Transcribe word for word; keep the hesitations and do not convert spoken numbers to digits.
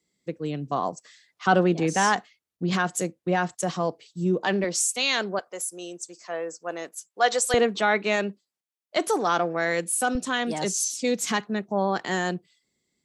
involved. How do we yes. do that? We have to, we have to help you understand what this means, because when it's legislative jargon, it's a lot of words. Sometimes yes. it's too technical, and